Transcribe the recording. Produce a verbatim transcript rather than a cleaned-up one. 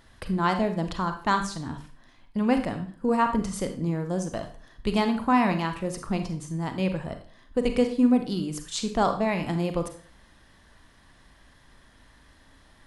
Could neither of them talk fast enough, and Wickham, who happened to sit near Elizabeth, began inquiring after his acquaintance in that neighbourhood, with a good-humoured ease which she felt very unable to